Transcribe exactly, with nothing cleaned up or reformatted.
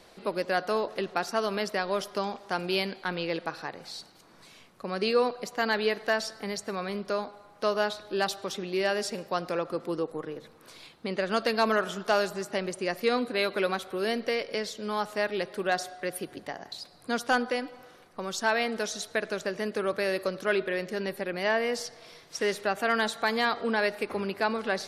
que trató el pasado mes de agosto también a Miguel Pajares. Como digo, están abiertas en este momento todas las posibilidades en cuanto a lo que pudo ocurrir. Mientras no tengamos los resultados de esta investigación, creo que lo más prudente es no hacer lecturas precipitadas. No obstante, como saben, dos expertos del Centro Europeo de Control y Prevención de Enfermedades se desplazaron a España una vez que comunicamos la